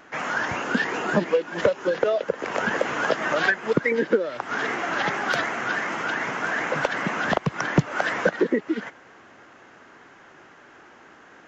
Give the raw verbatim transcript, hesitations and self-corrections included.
Sampai pusat cok. Sampai puting semua.